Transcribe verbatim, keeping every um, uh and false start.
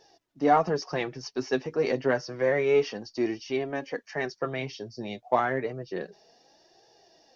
The authors claim to specifically address variations due to geometric transformations in the acquired images.